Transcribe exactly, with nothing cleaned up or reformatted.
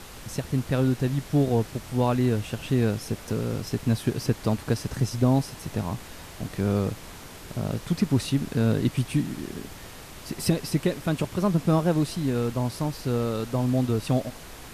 certaines périodes de ta vie pour, pour pouvoir aller chercher cette, cette, cette, en tout cas cette résidence, et cetera. Donc euh, euh, tout est possible. Euh, et puis tu, c'est, c'est, c'est, enfin, tu représentes un peu un rêve aussi euh, dans le sens, euh, dans le monde, si on